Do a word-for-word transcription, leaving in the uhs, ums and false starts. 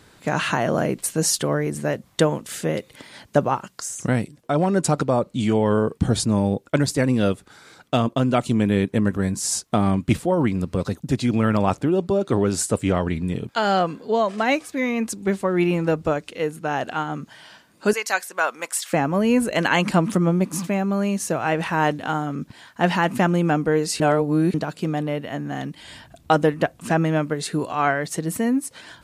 uh, highlights the stories that don't fit the box. Right. I want to talk about your personal understanding of Um, undocumented immigrants um, before reading the book. Like, did you learn a lot through the book, or was it stuff you already knew? Um, well, my experience before reading the book is that um, Jose talks about mixed families, and I come from a mixed family. So I've had um, I've had family members who are undocumented, and then other do- family members who are citizens.